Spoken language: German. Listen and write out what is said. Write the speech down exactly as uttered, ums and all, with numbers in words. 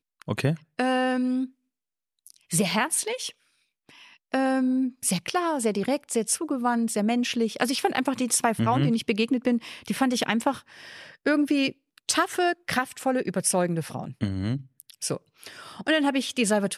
Okay. Ähm, sehr herzlich, ähm, sehr klar, sehr direkt, sehr zugewandt, sehr menschlich. Also ich fand einfach die zwei Frauen, mhm. denen ich begegnet bin, die fand ich einfach irgendwie taffe, kraftvolle, überzeugende Frauen. Mhm. So. Und dann habe ich die Salvatore